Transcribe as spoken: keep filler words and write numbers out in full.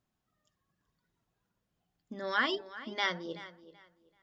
No hay nadie.